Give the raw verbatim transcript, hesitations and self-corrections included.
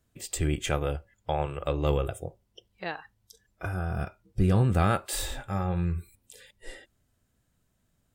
to each other on a lower level. Yeah. Uh, beyond that, um,